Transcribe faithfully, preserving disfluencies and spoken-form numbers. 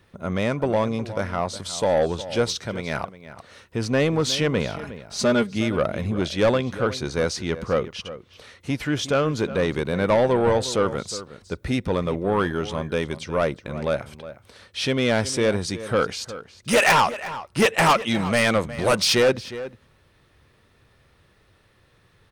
A man belonging to the house of Saul was just coming out. His name was Shimei, son of Gera, and he was yelling curses as he approached. He threw stones at David and at all the royal servants, the people and the warriors on David's right and left. Shimei said as he cursed, "Get out! Get out, you man of bloodshed!